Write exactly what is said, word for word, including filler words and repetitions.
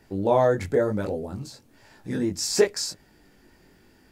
large bare metal ones. You need six